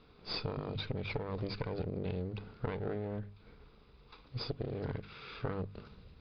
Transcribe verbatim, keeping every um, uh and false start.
So I'm just going to make sure all these guys are named right over here. This will be right front.